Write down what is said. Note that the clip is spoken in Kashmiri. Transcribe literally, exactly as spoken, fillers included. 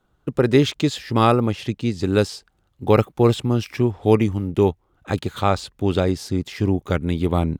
آندھرا پردیش کِس شُمال مشرقی ضلعس گورکھپورَس منٛز چھُ ہولی ہُنٛد دۄہ اکہِ خاص پوٗزایہِ سۭتۍ شروٗع کرنہٕ یِوان۔